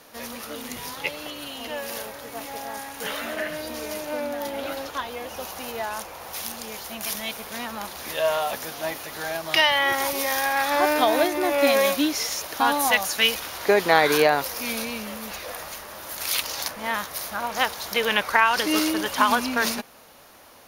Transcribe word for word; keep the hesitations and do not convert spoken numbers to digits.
Sophia. You're saying good night to Grandma. Yeah, good night to Grandma. Good night. How tall is Nathaniel? He's tall. About six feet. Good night, yeah. Yeah, all I have to do in a crowd is look for the tallest person.